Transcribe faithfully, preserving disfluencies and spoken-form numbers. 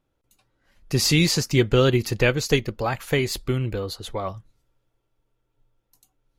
Disease has the ability to devastate the black-faced spoonbills as well.